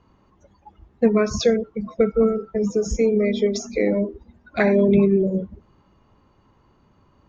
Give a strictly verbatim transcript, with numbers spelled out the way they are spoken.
The Western equivalent is the C major scale Ionian mode.